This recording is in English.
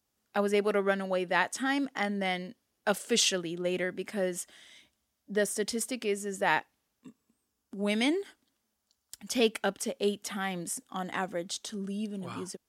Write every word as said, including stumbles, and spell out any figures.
I was able to run away that time, and then officially later, because the statistic is is that women take up to eight times on average to leave an wow. abusive